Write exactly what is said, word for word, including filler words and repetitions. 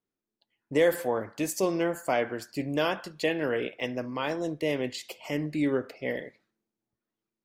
Therefore, distal nerve fibers do not degenerate and the myelin damage can be repaired.